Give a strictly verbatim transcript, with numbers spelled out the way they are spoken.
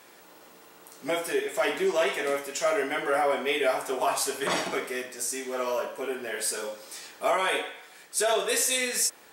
I'm gonna have to, if I do like it, I'll have to try to remember how I made it. I'll have to watch the video again to see what all I put in there. So, alright. So this is